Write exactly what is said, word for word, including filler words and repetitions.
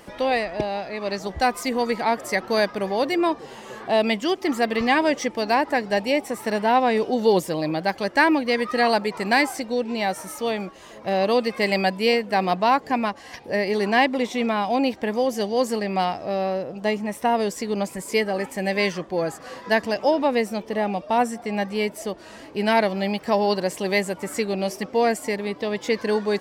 To je evo, rezultat svih ovih akcija koje provodimo. Međutim, zabrinjavajući podatak da djeca stradavaju u vozilima. Dakle, tamo gdje bi trebala biti najsigurnija sa svojim roditeljima, djedama, bakama ili najbližima, oni ih prevoze u vozilima da ih ne stavaju u sigurnosne sjedalice, ne vežu pojas. Dakle, obavezno trebamo paziti na djecu i naravno i mi kao odrasli vezati sigurnosni pojas, jer vidite ove četiri ubojice